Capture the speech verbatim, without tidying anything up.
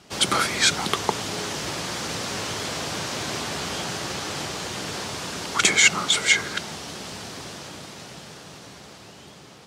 Spavīzātu. Utěš nás všechny.